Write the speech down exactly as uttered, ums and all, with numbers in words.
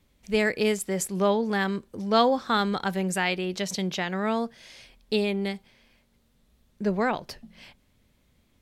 there is this low lem, low hum of anxiety just in general in the world.